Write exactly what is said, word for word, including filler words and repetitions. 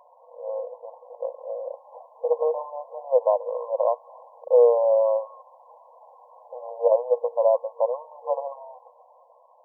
¿verdad? Eh, y ahí empezará a pensar, bueno,